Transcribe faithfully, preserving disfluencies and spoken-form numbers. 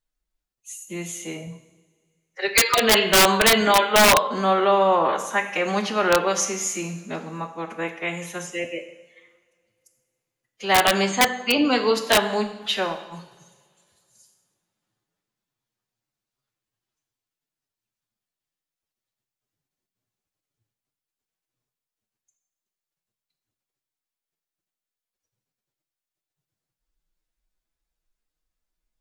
Sí, sí. Creo que con el nombre no lo, no lo saqué mucho, pero luego sí, sí, luego me acordé que es esa serie. Claro, a mí esa actriz me gusta mucho.